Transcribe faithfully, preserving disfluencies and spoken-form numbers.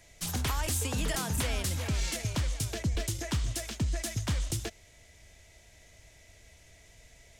I see you dancing.